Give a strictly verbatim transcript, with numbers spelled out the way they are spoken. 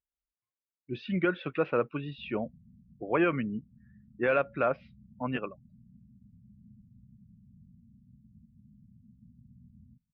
Le single se classe à la position au Royaume-Uni et à la place en Irlande.